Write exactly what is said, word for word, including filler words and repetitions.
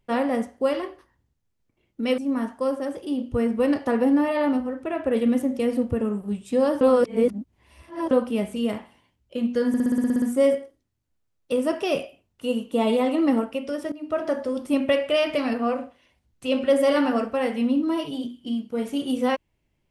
a la escuela, me muchísimas cosas y pues bueno, tal vez no era la mejor, pero, pero yo me sentía súper orgulloso de lo que hacía. Entonces, eso que, que, que hay alguien mejor que tú, eso no importa, tú siempre créete mejor, siempre sé la mejor para ti misma y, y pues sí, y sabes.